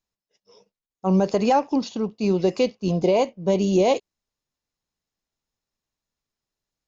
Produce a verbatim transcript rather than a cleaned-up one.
El material constructiu d'aquest indret varia.